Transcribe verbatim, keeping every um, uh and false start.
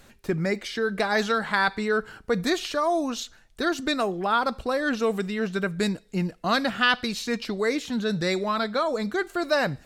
to make sure guys are happier. But this shows there's been a lot of players over the years that have been in unhappy situations and they want to go. And good for them.